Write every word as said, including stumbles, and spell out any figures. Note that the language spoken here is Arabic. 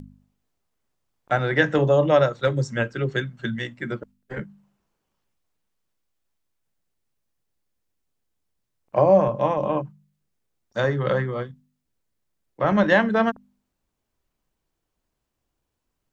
انا رجعت بدور له على افلام وسمعت له فيلم فيلمين كده. اه اه اه. ايوه ايوه ايوه. وعمل يا عم ده عمل.